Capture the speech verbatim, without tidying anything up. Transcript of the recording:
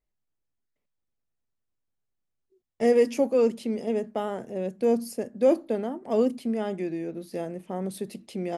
Evet, çok ağır kimya. Evet, ben evet dört dört dönem ağır kimya görüyoruz, yani farmasötik kimya